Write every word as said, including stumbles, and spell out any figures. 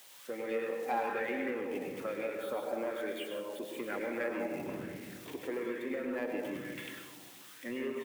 شمای عهده‌ای نمی‌بینید، تاریخ ساختن نشده شما تو سینما ندیدید، تو تلویزیون هم ندیدید. یعنی